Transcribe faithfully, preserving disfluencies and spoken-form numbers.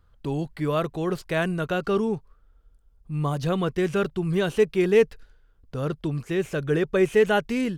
तो QR. Code scan नका करू. माझ्या मते जर तुम्ही असे केलेत, तर तुमचे सगळे पैसे जातील.